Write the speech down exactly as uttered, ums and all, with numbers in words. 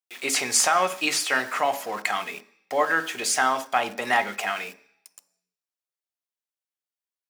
is in southeastern Crawford County, bordered to the south by Venango County.